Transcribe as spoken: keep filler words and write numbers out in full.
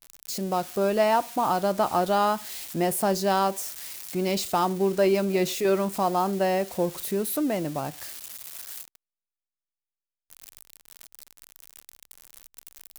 Şimdi bak böyle yapma. Arada ara, mesaj at. Güneş ben buradayım, yaşıyorum falan de. Korkutuyorsun beni bak.